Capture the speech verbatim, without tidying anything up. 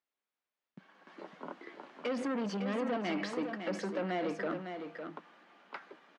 És originari de Mèxic, a Sud-amèrica.